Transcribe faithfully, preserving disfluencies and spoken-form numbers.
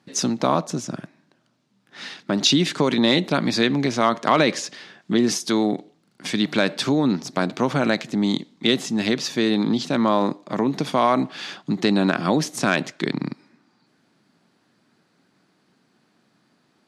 um da zu sein. Mein Chief Coordinator hat mir soeben gesagt, Alex, willst du für die Platoons bei der Profilectomy jetzt in der Herbstferien nicht einmal runterfahren und denen eine Auszeit gönnen?